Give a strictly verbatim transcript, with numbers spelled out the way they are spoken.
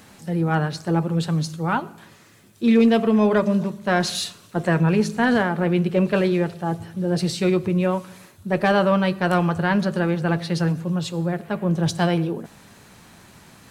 derivades de la progressió menstrual i, lluny de promoure conductes paternalistes, reivindiquem que la llibertat de decisió i opinió de cada dona i cada home trans a través de l'accés a la informació oberta, contrastada i lliure.